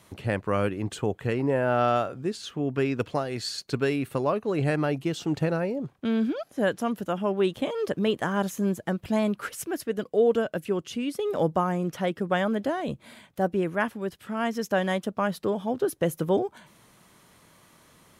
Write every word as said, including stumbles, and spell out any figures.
Camp Road in Torquay. Now, this will be the place to be for locally handmade gifts from ten a m. Mm-hmm. So it's on for the whole weekend. Meet the artisans and plan Christmas with an order of your choosing or buy in takeaway on the day. There'll be a raffle with prizes donated by stallholders. Best of all,